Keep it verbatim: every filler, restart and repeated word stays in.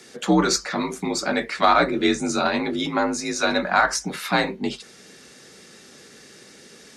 Todeskampf muss eine Qual gewesen sein, wie man sie seinem ärgsten Feind nicht